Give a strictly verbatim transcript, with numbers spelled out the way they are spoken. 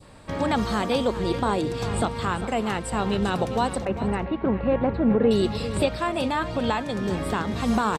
ผู้นำพาได้หลบหนีไปสอบถามรายงานชาวเมียนมาบอกว่าจะไปทำงานที่กรุงเทพและชลบุรีเสียค่าในหน้าคนละ หนึ่งหมื่นสามพัน บาท